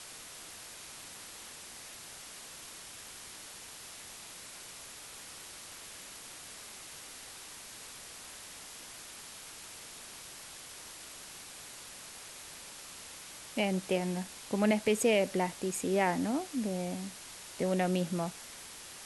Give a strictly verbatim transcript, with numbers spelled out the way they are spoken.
Entiendo. Como una especie de plasticidad, ¿no? De, de uno mismo.